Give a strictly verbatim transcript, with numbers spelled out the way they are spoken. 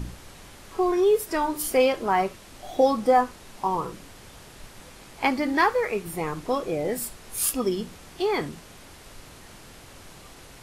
Please don't say it like hold on. And another example is sleep in.